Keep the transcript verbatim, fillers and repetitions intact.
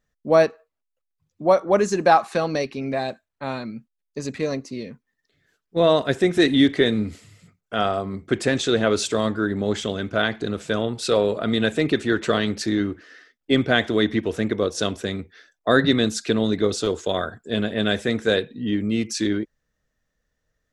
what what what is it about filmmaking that um, is appealing to you? Well, I think that you can um, potentially have a stronger emotional impact in a film. So, I mean, I think if you're trying to impact the way people think about something, arguments can only go so far. And, and I think that you need to